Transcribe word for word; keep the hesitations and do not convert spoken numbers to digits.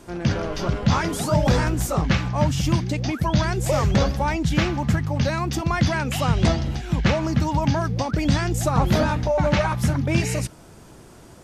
I'm so handsome. Oh shoot, take me for ransom. The fine gene will trickle down to my grandson. Rolling through Lamert, bumping handsome. I rap all the raps and beats.